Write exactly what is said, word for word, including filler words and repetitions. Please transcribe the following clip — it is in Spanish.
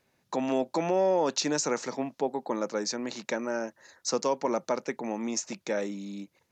como, como China se reflejó un poco con la tradición mexicana, sobre todo por la parte como mística y,